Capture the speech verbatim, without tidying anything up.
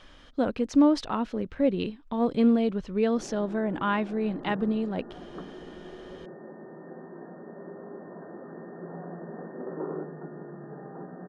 Look, it's most awfully pretty, all inlaid with real silver and ivory and ebony like...